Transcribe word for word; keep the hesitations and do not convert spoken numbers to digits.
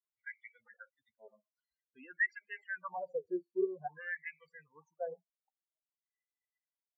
Practical method से दिखा रहा हूँ। तो ये देख सकते हैं फ्रेंड्स हमारा successful hundred and ten percent हो चुका है।